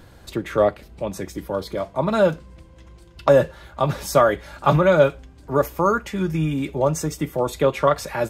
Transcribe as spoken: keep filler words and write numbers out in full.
Mister Truck one sixty-four scale. I'm gonna, uh, I'm sorry, I'm gonna refer to the one sixty-four scale trucks as